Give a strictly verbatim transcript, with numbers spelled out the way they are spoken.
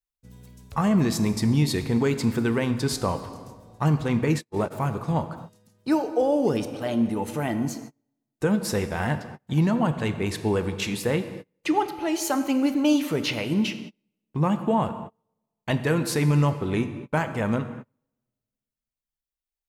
I am listening to music and waiting for the rain to stop. I'm playing baseball at five o'clock. You're always playing with your friends. Don't say that. You know I play baseball every Tuesday. Do you want to play something with me for a change? Like what? And don't say Monopoly, backgammon,